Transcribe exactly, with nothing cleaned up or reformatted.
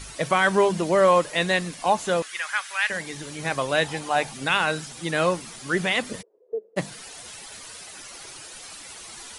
if I ruled the world. And then also, you know, how flattering is it when you have a legend like Nas, you know, revamping?